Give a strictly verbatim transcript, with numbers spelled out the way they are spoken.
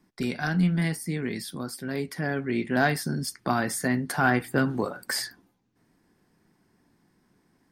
The anime series was later relicensed by Sentai Filmworks.